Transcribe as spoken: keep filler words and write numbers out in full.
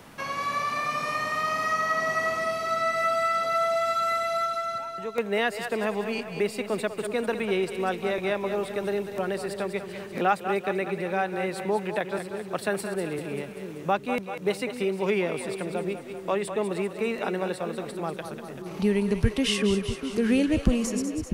जो कि नया सिस्टम है वो भी बेसिक कॉन्सेप्ट उसके अंदर भी यही इस्तेमाल किया गया, मगर उसके अंदर इन पुराने सिस्टम के ग्लास ब्रेक करने की जगह नए स्मोक डिटेक्टर्स और सेंसर्स ने ले ली है। बाकी बेसिक थीम वही है उस सिस्टम का भी, और इसको मजीद कई आने वाले सालों तक इस्तेमाल कर सकते हैं। During the British rule, the railway police